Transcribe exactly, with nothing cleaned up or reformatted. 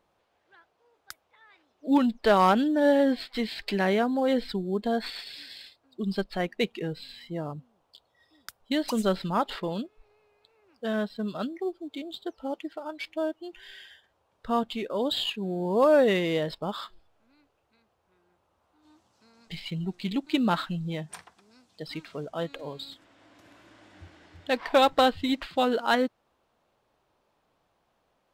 Und dann äh, ist es gleich einmal so, dass unser Zeug weg ist. Ja. Hier ist unser Smartphone. Äh, Sim anrufen, Dienste, Party veranstalten, Party aus. Er ist wach. Bisschen Lucky-Lucky machen hier. Der sieht voll alt aus. Der Körper sieht voll alt.